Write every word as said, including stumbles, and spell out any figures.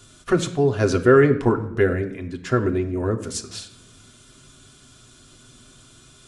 Principle has a very important bearing in determining your emphasis.